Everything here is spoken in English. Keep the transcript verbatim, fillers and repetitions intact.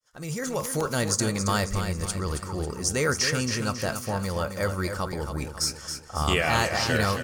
I mean, here's what Fortnite is doing, in my opinion, that's really cool, is they are changing up that formula every couple of weeks. Um, yeah, at, sure. You know,